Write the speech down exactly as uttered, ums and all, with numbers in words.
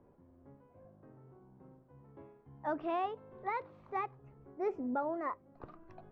Okay, let's set this bone up.